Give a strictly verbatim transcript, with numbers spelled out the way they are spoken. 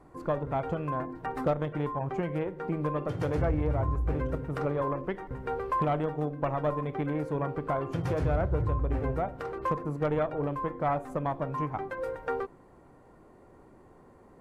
इसका उद्घाटन करने के लिए पहुंचेंगे। तीन दिनों तक चलेगा ये राज्य स्तरीय छत्तीसगढ़ ओलंपिक। खिलाड़ियों को बढ़ावा देने के लिए इस ओलंपिक का आयोजन किया जा रहा है। दस जनवरी को होगा छत्तीसगढ़ ओलंपिक का समापन। जी हाँ,